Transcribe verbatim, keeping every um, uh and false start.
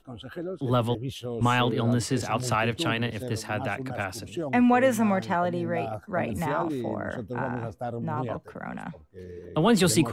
level mild illnesses outside of China if this had that capacity. And what is the mortality rate right now for uh, novel corona? The ones you'll see